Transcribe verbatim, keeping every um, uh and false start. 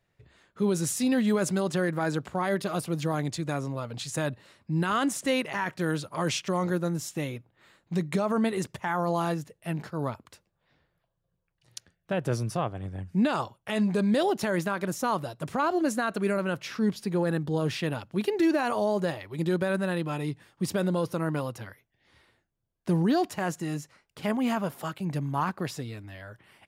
who was a senior U S military advisor prior to us withdrawing in two thousand eleven. She said, non-state actors are stronger than the state. The government is paralyzed and corrupt. That doesn't solve anything. No, and the military is not going to solve that. The problem is not that we don't have enough troops to go in and blow shit up. We can do that all day. We can do it better than anybody. We spend the most on our military. The real test is, can we have a fucking democracy in there